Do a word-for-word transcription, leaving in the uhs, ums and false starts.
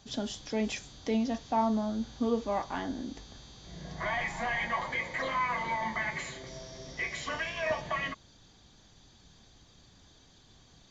some strange things I found on Hulvar Island. Wij zijn nog niet klaar, Lombax. Ik zweer op mijn...